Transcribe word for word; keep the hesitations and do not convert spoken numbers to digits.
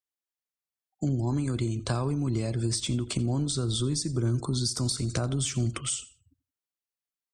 Um homem oriental e mulher vestindo quimonos azuis e brancos estão sentados juntos.